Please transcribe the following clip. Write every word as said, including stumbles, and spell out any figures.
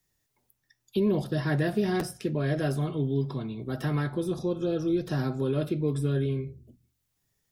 این نقطه هدفی هست که باید از آن عبور کنیم و تمرکز خود را روی تحولاتی بگذاریم